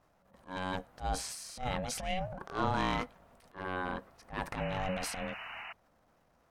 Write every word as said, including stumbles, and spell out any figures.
Uh, to si nemyslím, ale uh, zkrátka měli by se mít